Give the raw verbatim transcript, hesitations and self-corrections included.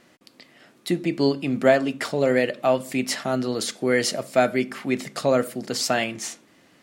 Two people in brightly colored outfits handle squares of fabric with colorful designs.